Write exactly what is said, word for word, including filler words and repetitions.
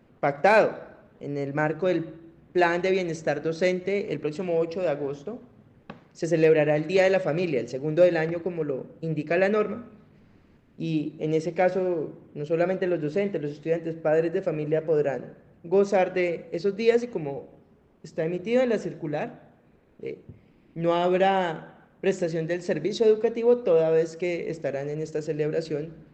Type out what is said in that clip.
pactado en el marco del Plan de Bienestar Docente. El próximo ocho de agosto se celebrará el Día de la Familia, el segundo del año como lo indica la norma, y en ese caso no solamente los docentes, los estudiantes, padres de familia podrán gozar de esos días, y como está emitido en la circular, eh, no habrá prestación del servicio educativo toda vez que estarán en esta celebración